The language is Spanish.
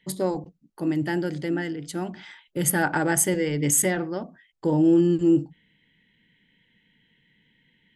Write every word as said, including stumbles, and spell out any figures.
justo comentando el tema del lechón, es a, a base de, de cerdo con un